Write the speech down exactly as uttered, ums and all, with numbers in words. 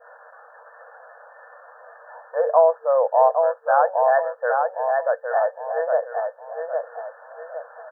They also offer value-added services such as